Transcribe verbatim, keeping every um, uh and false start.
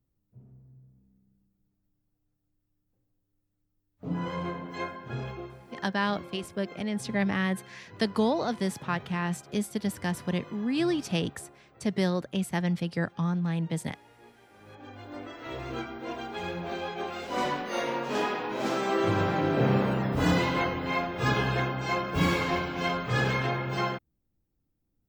About Facebook and Instagram ads, the goal of this podcast is to discuss what it really takes to build a seven-figure online business.